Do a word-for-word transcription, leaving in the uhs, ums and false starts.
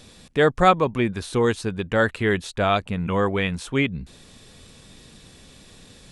They are probably the source of the dark-haired stock in Norway and Sweden.